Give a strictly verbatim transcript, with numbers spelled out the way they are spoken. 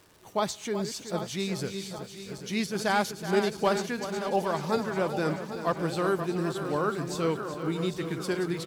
Questions of Jesus. Jesus asked many questions. Over a hundred of them are preserved in his word, and so we need to consider these